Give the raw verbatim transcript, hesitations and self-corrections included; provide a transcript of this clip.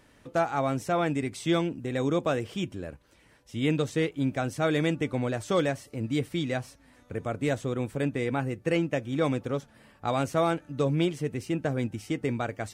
avanzaba en dirección de la Europa de Hitler, siguiéndose incansablemente como las olas en diez filas, repartidas sobre un frente de más de treinta kilómetros, avanzaban dos mil setecientas veintisiete embarcaciones.